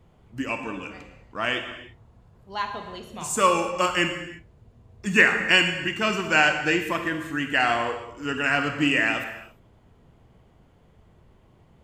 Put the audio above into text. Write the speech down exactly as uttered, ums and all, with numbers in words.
the upper lip, right? Laughably small. So, uh, and yeah, and because of that, they fucking freak out. They're gonna have a B F.